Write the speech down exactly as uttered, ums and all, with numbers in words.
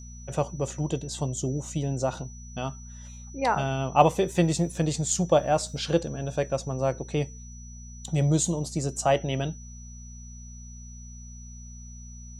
einfach überflutet ist von so vielen Sachen, ja. Ja. Äh, aber f- finde ich, find ich einen super ersten Schritt im Endeffekt, dass man sagt, okay, wir müssen uns diese Zeit nehmen.